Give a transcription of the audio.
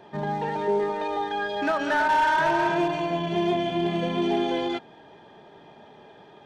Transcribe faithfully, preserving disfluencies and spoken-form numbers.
น้องนาง